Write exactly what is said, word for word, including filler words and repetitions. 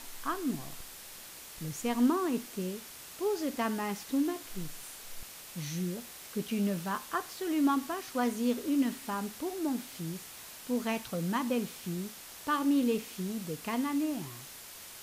à mort. Le serment était « Pose ta main sous ma cuisse. Jure que tu ne vas absolument pas choisir une femme pour mon fils, pour être ma belle-fille parmi les filles des Cananéens. »